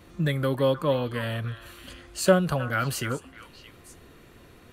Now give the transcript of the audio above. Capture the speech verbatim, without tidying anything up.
令到嗰個嘅傷痛減少。